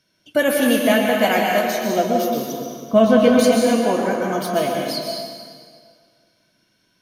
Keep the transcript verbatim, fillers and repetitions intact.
per afinitat de caràcters o de gustos, cosa que no sempre ocorre amb els parents.